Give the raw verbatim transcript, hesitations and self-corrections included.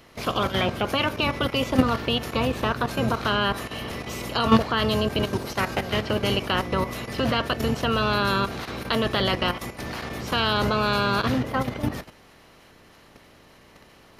sa online to. Pero careful kayo sa mga fake guys ha, kasi baka um, mukha nyo yung pinag-uusapan doon. So, delikado. So, dapat dun sa mga ano talaga, sa mga, anong tawag doon?